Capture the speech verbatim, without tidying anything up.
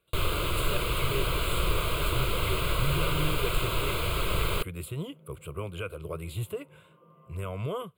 quelques décennies, enfin tout simplement déjà tu as le droit d'exister. Néanmoins,